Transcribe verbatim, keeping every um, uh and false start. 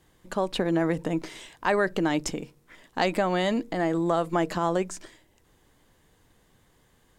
culture and everything. I work in I T. I go in and I love my colleagues.